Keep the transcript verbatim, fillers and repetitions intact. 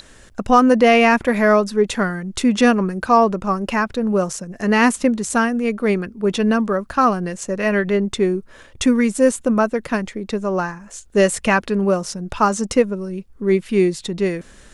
Upon the day after Harold's return, two gentlemen called upon Captain Wilson and asked him to sign the agreement which a number of colonists had entered into to resist the mother country to the last. This Captain Wilson positively refused to do.